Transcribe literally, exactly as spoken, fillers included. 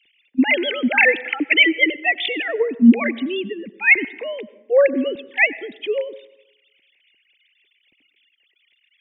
My little daughter's confidence and affection are worth more to me than the finest gold or the most priceless jewels.